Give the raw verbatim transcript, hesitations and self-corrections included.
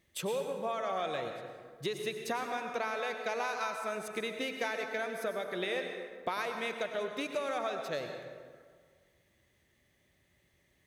क्षोभ भऽ रहल अछि जे शिक्षा मंत्रालय कला आ संस्कृति कार्यक्रम सभक लेल पाइ मे कटौती कऽ रहल छै।